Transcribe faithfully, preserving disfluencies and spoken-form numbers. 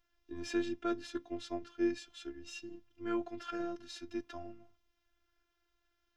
Il ne s'agit pas de se concentrer sur celui-ci, mais au contraire de se détendre.